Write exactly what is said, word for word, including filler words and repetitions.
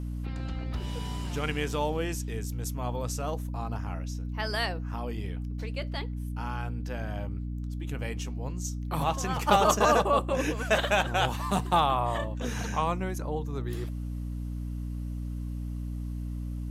Joining me as always is Miss Marvel herself, Anna Harrison. Hello. How are you? I'm pretty good, thanks. And um, speaking of ancient ones, oh. Martin Carter. Wow. Anna is older than me.